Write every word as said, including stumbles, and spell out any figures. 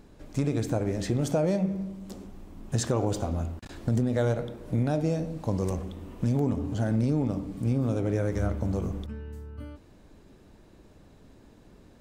Tiene que estar bien. Si no está bien, es que algo está mal. No tiene que haber nadie con dolor. Ninguno. O sea, ni uno, ni uno debería de quedar con dolor.